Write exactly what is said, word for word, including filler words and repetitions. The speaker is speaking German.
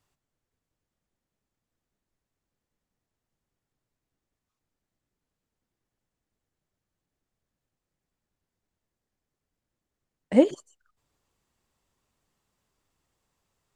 Echt?